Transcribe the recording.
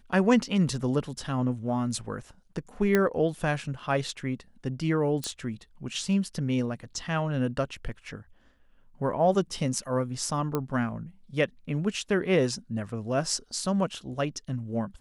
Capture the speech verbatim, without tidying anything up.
I went into the little town of Wandsworth, the queer, old-fashioned high street, the dear old street, which seems to me like a town in a Dutch picture, where all the tints are of a somber brown, yet in which there is, nevertheless, so much light and warmth.